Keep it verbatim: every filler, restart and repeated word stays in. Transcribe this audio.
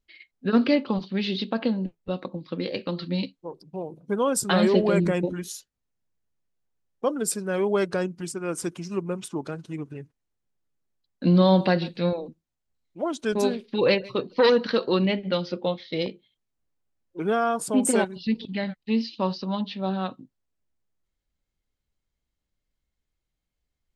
Donc, elle contribue, je ne dis pas qu'elle ne va pas contribuer, elle contribue Bon, bon, prenons un à un scénario où certain elle gagne niveau. plus. Comme le scénario où elle gagne plus, c'est c'est toujours le même slogan qui revient. Non, pas du tout. Moi, je te Faut, dis, faut être, faut être honnête dans ce qu'on fait. là, son Si tu es la service. personne qui gagne plus, forcément, tu vas,